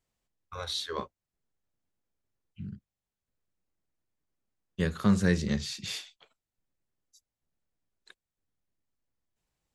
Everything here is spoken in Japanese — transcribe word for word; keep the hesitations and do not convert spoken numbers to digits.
話は。うん、いや、関西人やし。